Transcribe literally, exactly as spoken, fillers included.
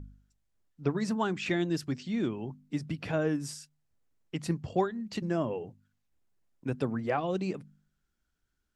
The reason why I'm sharing this with you is because it's important to know that the reality of